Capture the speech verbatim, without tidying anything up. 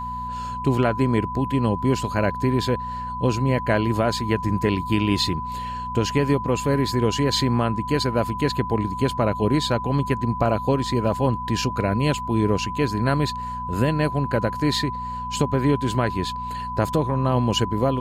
του Βλαντίμιρ Πούτιν, ο οποίος το χαρακτήρισε ως μια καλή βάση για την τελική λύση. Το σχέδιο προσφέρει στη Ρωσία σημαντικές εδαφικές και πολιτικές παραχωρήσεις, ακόμη και την παραχώρηση εδαφών της Ουκρανίας που οι ρωσικές δυνάμεις δεν έχουν κατακτήσει στο πεδίο της μάχης. Ταυτόχρονα όμως επιβάλλουν